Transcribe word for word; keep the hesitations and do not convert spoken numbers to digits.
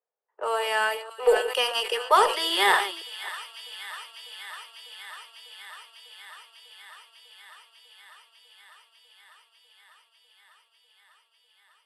Rồi, ờ, muộn càng ngày càng bớt đi á.